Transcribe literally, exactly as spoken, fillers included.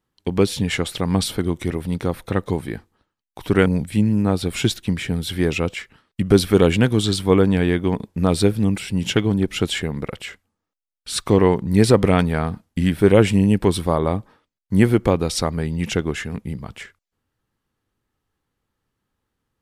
Obecnie siostra ma swego kierownika w Krakowie, któremu winna ze wszystkim się zwierzać i bez wyraźnego zezwolenia jego na zewnątrz niczego nie przedsiębrać. Skoro nie zabrania i wyraźnie nie pozwala, nie wypada samej niczego się imać.